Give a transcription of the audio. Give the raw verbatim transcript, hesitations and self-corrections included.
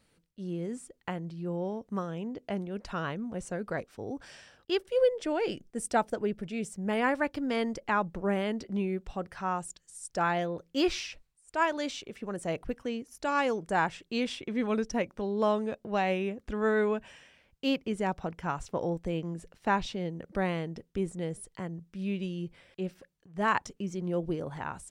ears and your mind and your time. We're so grateful. If you enjoy the stuff that we produce, may I recommend our brand new podcast, Style-ish. Stylish, if you want to say it quickly, style-ish, if you want to take the long way through. It is our podcast for all things fashion, brand, business, and beauty. If that is in your wheelhouse,